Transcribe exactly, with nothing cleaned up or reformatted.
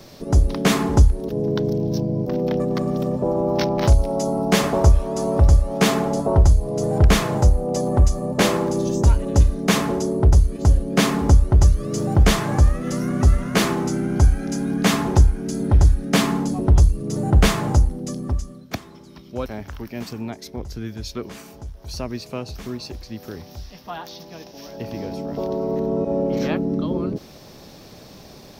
Okay, we're going to the next spot to do this little Savvy's first three sixty-three. If I actually go for it. If he goes for it. Yeah, go on.